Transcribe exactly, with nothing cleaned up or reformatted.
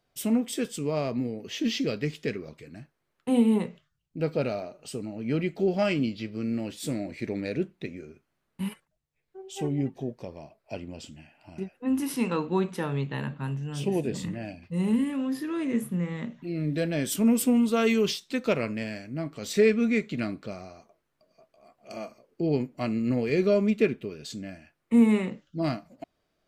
その季節はもう種子ができてるわけね。ええ。だからそのより広範囲に自分の子孫を広めるっていうえそういう効果がありますね。は自い。分自身が動いちゃうみたいな感じなんでそうすですね。ね。ええ、面白いですね。うん、でね、その存在を知ってからね、なんか西部劇なんかあをあの映画を見てるとですね、ええ。まあ